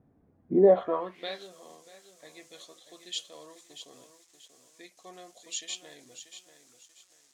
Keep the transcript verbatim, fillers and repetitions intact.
این اخلاقات بده ها، اگه بخواد خودش تعارف بکنه. فکر کنم خوشش نیومد.